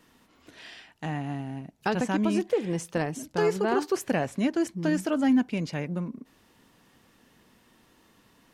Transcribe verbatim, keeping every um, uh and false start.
E, Ale czasami, taki pozytywny stres, to prawda? jest po prostu stres, nie? To jest, to jest rodzaj napięcia. Jakby